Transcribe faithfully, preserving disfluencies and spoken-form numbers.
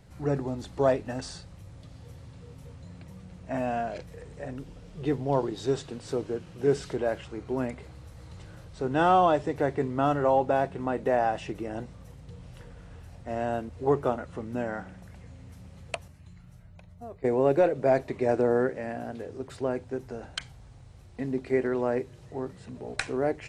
red one's brightness uh, and give more resistance so that this could actually blink. So now I think I can mount it all back in my dash again and work on it from there. Okay, well I got it back together and it looks like that the indicator light works in both directions.